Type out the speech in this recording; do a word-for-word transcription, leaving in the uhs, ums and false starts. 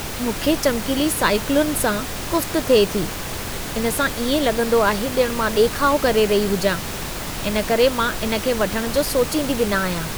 मूंखे चमकीली साइकिलुनि सां कुफ़्त थिए थी। इन सां इएं लॻंदो आहे ॼणु मां ॾेखाउ करे रही हुजां। इन करे मां इन खे वठण जो सोचींदी बि न आहियां।